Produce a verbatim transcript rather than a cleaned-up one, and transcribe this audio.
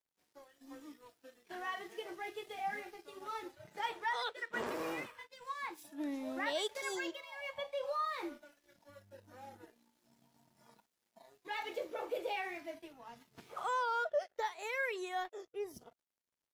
The rabbit's gonna break into Area fifty-one. Guys, rabbit's gonna break into Area fifty-one. Rabbit's gonna break into Area fifty-one. Rabbit just broke into Area fifty-one. Oh, the area is